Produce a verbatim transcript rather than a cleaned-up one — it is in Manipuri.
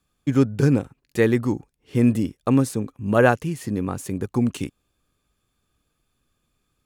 ꯑꯅꯤꯔꯨꯗꯙꯅ ꯇꯦꯂꯨꯒꯨ, ꯍꯤꯟꯗꯤ ꯑꯃꯁꯨꯡ ꯃꯔꯥꯊꯤ ꯁꯤꯅꯦꯃꯥꯁꯤꯡꯗ ꯀꯨꯝꯈꯤ꯫